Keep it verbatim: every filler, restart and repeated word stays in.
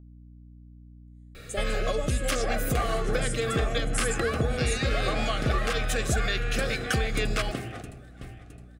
Oh, we told me fall back and let that paper roll. I'm on the way chasing that cake, clinging on.